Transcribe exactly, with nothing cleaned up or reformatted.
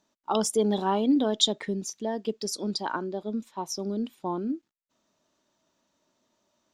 Aus den Reihen deutscher Künstler gibt es unter anderem Fassungen von